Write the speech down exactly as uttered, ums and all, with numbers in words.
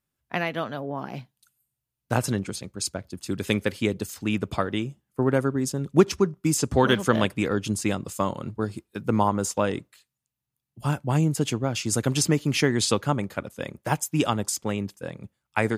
And I don't know why. That's an interesting perspective, too, to think that he had to flee the party for whatever reason, which would be supported from bit. like the urgency on the phone where he, the mom is like, why, why in such a rush? He's like, I'm just making sure you're still coming kind of thing. That's the unexplained thing. Either